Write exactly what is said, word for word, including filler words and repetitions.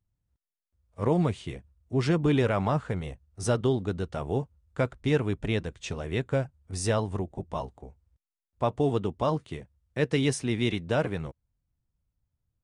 Ромахи уже были ромахами задолго до того, как первый предок человека взял в руку палку. По поводу палки, это если верить Дарвину,